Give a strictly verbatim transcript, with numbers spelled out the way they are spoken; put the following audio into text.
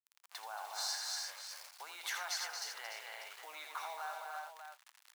dwells. Will you trust him today? Will you call out